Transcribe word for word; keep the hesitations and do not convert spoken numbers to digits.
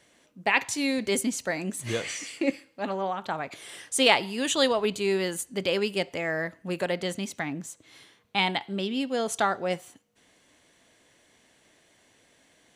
Back to Disney Springs. Yes. Went a little off topic. So yeah, usually what we do is the day we get there, we go to Disney Springs, and maybe we'll start with